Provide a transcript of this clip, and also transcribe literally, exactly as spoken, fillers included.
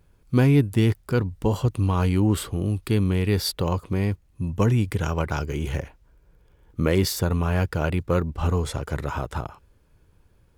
میں یہ دیکھ کر بہت مایوس ہوں کہ میرے اسٹاک میں بڑی گراوٹ آ گئی ہے۔ میں اس سرمایہ کاری پر بھروسہ کر رہا تھا۔